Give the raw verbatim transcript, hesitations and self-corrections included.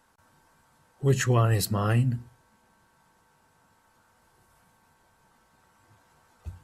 Which one is mine?